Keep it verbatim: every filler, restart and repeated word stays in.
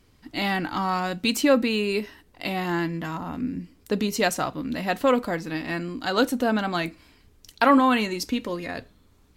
And uh, B T O B and um, the B T S album, they had photo cards in it. And I looked at them and I'm like, I don't know any of these people yet.